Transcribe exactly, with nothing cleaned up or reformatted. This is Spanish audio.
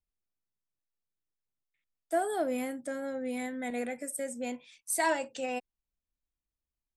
Todo bien, todo bien. Me alegra que estés bien. Sabe que